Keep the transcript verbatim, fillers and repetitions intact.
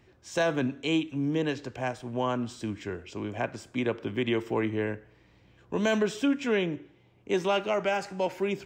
Seven, eight minutes to pass one suture. So we've had to speed up the video for you here. Remember, suturing is like our basketball free,